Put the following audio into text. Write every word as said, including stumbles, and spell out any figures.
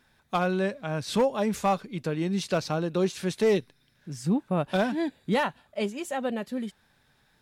alle äh, so einfach Italienisch, dass alle Deutsch versteht. Super. Äh? Ja, es ist aber natürlich